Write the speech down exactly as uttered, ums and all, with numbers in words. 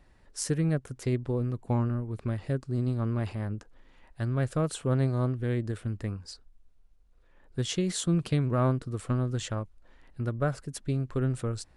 sitting at the table in the corner with my head leaning on my hand, and my thoughts running on very different things. The chaise soon came round to the front of the shop, and the baskets being put in first,